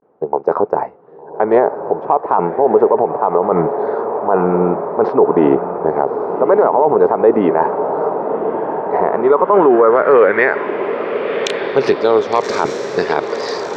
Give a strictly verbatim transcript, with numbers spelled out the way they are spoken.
ถึงผมจะเข้าใจอันเนี้ยผมชอบทำเพราะผมรู้สึกว่าผมทำแล้วมันมันมันสนุกดีนะครับแต่ไม่ได้หมายความว่าผมจะทำได้ดีนะอันนี้เราก็ต้องรู้ไว้ว่าเอออันเนี้ยมันสิ่งที่เราชอบทำนะครับ